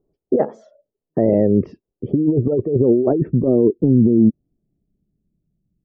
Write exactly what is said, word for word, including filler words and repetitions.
Yes. And he was like, there's a lifeboat in the